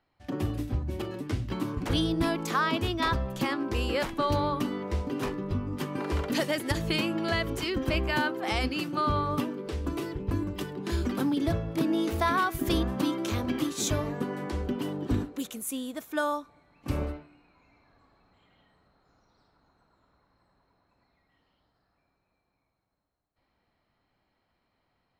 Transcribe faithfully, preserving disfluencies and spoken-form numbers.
We know tidying up can be a bore, but there's nothing left to pick up anymore. When we look beneath our feet, we can be sure we can see the floor.